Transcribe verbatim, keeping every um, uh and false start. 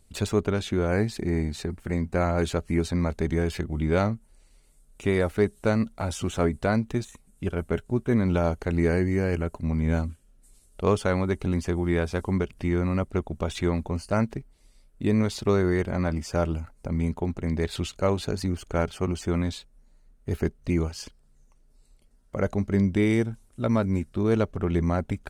muchas otras ciudades eh, se enfrenta a desafíos en materia de seguridad que afectan a sus habitantes y repercuten en la calidad de vida de la comunidad. Todos sabemos de que la inseguridad se ha convertido en una preocupación constante y es nuestro deber analizarla, también comprender sus causas y buscar soluciones efectivas. Para comprender la magnitud de la problemática